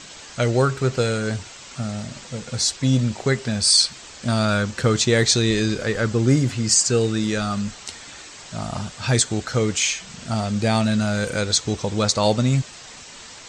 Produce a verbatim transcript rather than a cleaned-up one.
I worked with a uh, a speed and quickness uh, coach. He actually is, I, I believe he's still the um, uh, high school coach um, down in a, at a school called West Albany.